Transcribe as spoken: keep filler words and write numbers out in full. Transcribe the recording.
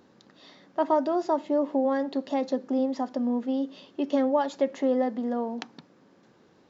But for those of you who want to catch a glimpse of the movie, you can watch the trailer below.